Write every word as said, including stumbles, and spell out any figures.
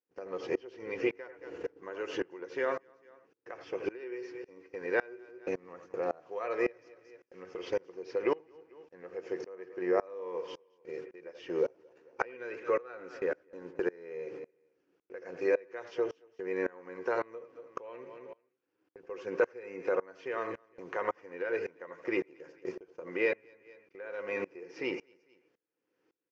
Eso significa mayor circulación, casos leves en general en nuestras guardias, en nuestros centros de salud, en los efectores privados eh, de la ciudad. Hay una discordancia entre la cantidad de casos que vienen aumentando con el porcentaje de internación en camas generales y en camas críticas. Esto es también claramente así.